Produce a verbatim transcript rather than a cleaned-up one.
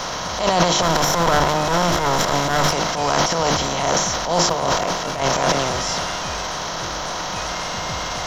In addition, the slowdown in loan growth and market volatility has also affected bank revenues.